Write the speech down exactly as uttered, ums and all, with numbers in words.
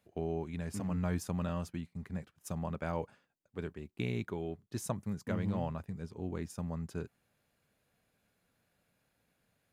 or, you know, someone mm. knows someone else where you can connect with someone about, whether it be a gig or just something that's going mm-hmm. on. I think there's always someone to